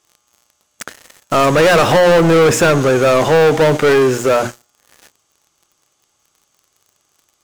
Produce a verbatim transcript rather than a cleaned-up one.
Um, I got a whole new assembly. The whole bumper is uh,